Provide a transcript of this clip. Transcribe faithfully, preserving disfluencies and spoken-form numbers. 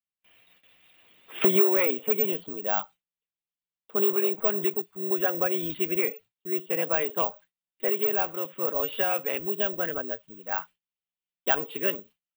브이오에이 세계뉴스입니다. 토니 블링컨 미국 국무장관이 이십일일 스위스 제네바에서 세르게이 라브로프 러시아 외무장관을 만났습니다. 양측은